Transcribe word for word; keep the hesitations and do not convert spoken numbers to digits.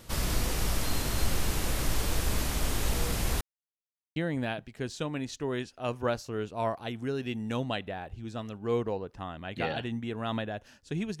Hearing that, because so many stories of wrestlers are, I really didn't know my dad. He was on the road all the time. I got, yeah. I didn't be around my dad. So he was